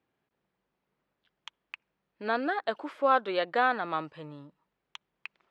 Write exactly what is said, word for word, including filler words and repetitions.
Nana Akufo-Addo yɛ Ghana mampanyin.